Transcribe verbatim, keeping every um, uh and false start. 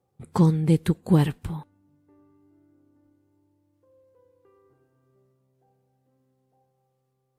con de tu cuerpo.